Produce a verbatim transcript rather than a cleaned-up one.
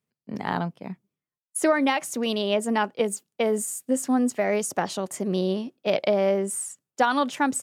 Nah, I don't care. So our next weenie is another is is this one's very special to me. It is Donald Trump's